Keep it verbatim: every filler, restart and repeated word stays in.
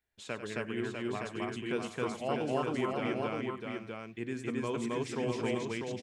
separate interview last week because because all the work we have done, it is the most controlled